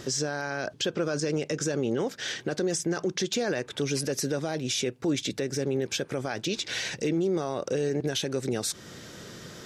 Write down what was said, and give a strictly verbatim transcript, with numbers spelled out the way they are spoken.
za przeprowadzenie egzaminów. Natomiast nauczyciele, którzy zdecydowali się pójść i te egzaminy przeprowadzić, mimo naszego wniosku,